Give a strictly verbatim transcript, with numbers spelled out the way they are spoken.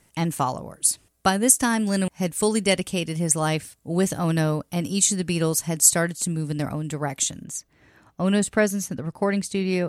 and followers. By this time, Lennon had fully dedicated his life with Ono, and each of the Beatles had started to move in their own directions. Ono's presence at the recording studio